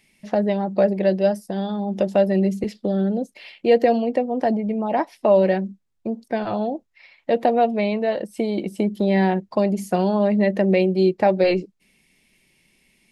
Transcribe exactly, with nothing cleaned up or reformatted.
fazer uma pós-graduação, estou fazendo esses planos e eu tenho muita vontade de morar fora. Então, eu estava vendo se, se tinha condições, né, também de talvez